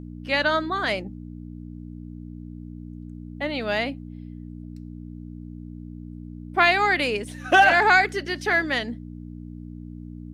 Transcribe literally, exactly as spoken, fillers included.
get online. Anyway. Priorities. They're hard to determine.